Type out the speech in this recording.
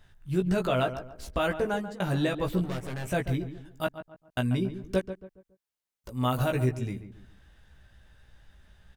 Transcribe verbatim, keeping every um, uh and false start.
युद्धकाळात स्पार्टनांच्या हल्ल्यापासून वाचण्यासाठी अथेन्यांनी तट माघार घेतली.